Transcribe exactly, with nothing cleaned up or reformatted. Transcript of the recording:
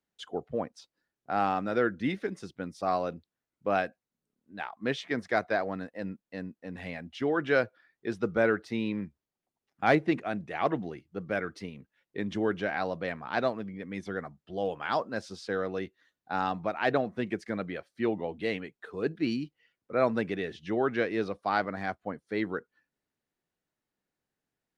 score points. Um, now their defense has been solid, but now Michigan's got that one in, in, in hand. Georgia is the better team. I think undoubtedly the better team in Georgia, Alabama. I don't think that means they're going to blow them out necessarily, um, but I don't think it's going to be a field goal game. It could be, but I don't think it is. Georgia is a five and a half point favorite